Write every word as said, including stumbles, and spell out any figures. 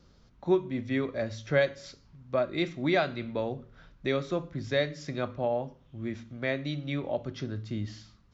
could be viewed as threats, but if we are nimble, they also present Singapore with many new opportunities.